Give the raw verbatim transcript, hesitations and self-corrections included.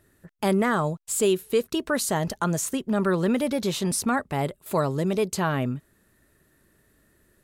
And now, save fifty percent on the Sleep Number limited edition smart bed for a limited time.